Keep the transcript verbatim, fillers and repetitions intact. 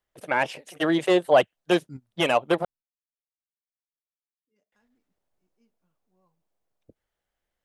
Smash series is. Like, there's, you know, they're